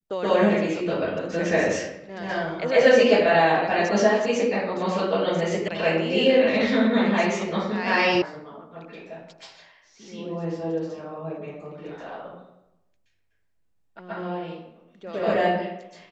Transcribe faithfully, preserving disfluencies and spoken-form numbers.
todo lo todo lo requisito, requisito, ¿verdad? Entonces, Entonces, no, eso eso sí sí que que para para para cosas cosas físicas físicas como como nosotros nosotros nos necesita rendir, rendir, ahí ahí sí sí no. no, ahí eso no, no aplica. sí, Sí, o o eso eso de de los los trabajos trabajos es es bien bien complicado. complicado. Ay, Ay, no. yo, Yo, a ver,